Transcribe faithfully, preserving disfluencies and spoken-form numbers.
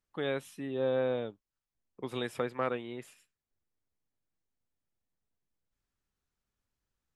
Conhece é, os Lençóis Maranhenses?